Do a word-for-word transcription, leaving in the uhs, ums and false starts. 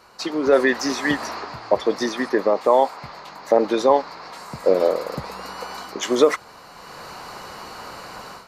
Si vous avez dix-huit, entre dix-huit et vingt ans, vingt-deux ans, euh, je vous offre